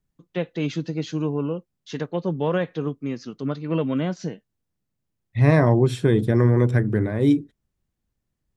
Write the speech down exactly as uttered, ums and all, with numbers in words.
ছোট্ট একটা ইস্যু থেকে শুরু হলো, সেটা কত বড় একটা রূপ নিয়েছিল, তোমার কি এগুলো মনে আছে? হ্যাঁ, অবশ্যই, কেন মনে থাকবে না। এই